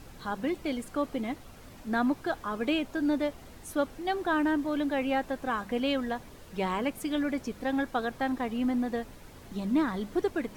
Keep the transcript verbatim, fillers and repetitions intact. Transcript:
Hubble ടെലിസ്കോപ്പിന് നമുക്ക് അവിടെ എത്തുന്നത് സ്വപ്നം കാണാൻ പോലും കഴിയാത്തത്ര അകലെയുള്ള ഗാലക്സികളുടെ ചിത്രങ്ങൾ പകർത്താൻ കഴിയുമെന്നത് എന്നെ അത്ഭുതപ്പെടുത്തി.